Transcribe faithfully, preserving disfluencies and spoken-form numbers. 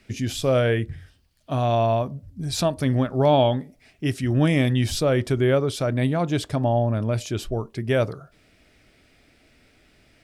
You say uh, something went wrong. If you win, you say to the other side, now y'all just come on and let's just work together.